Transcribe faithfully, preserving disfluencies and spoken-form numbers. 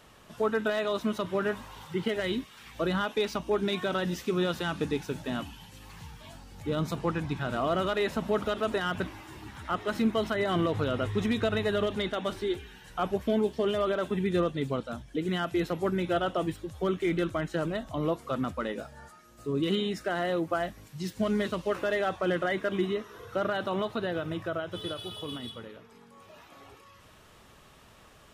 Supported रहेगा उसमें supported दिखेगा ही, और यहाँ पे सपोर्ट नहीं कर रहा है जिसकी वजह से यहाँ पे देख सकते हैं आप ये अनसपोर्टेड दिखा रहा है। और अगर ये सपोर्ट करता तो यहाँ पे आपका सिंपल सा ये अनलॉक हो जाता, कुछ भी करने की जरूरत नहीं था, बस ये आपको फोन को खोलने वगैरह कुछ भी जरूरत नहीं पड़ता। लेकिन यहाँ पे ये सपोर्ट नहीं कर रहा तो अब इसको खोल के आइडियल पॉइंट से हमें अनलॉक करना पड़ेगा। तो यही इसका है उपाय। जिस फोन में सपोर्ट करेगा आप पहले ट्राई कर लीजिए, कर रहा है तो अनलॉक हो जाएगा, नहीं कर रहा है तो फिर आपको खोलना ही पड़ेगा।